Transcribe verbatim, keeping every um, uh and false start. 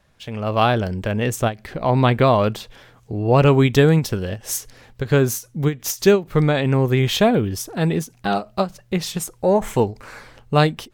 watching Love Island, and it's like, oh my god, what are we doing to this? Because we're still promoting all these shows, and it's uh, it's just awful. Like,